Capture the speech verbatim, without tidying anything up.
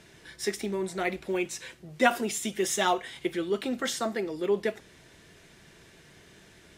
sixteen bones, ninety points. Definitely seek this out if you're looking for something a little different.